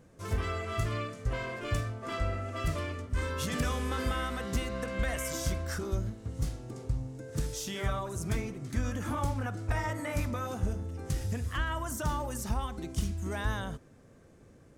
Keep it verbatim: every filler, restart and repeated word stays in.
You know my mama did the best she could. She always made a good home in a bad neighborhood, and I was always hard to keep around.